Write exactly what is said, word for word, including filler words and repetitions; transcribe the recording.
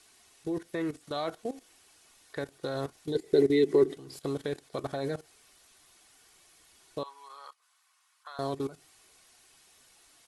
بور ثينجز ده عارفه، كانت آه، لسه كبير برضه من السنة اللي فاتت ولا حاجة. طب هقول لك